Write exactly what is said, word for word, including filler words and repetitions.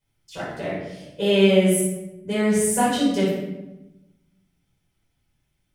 instructor is there is such a diff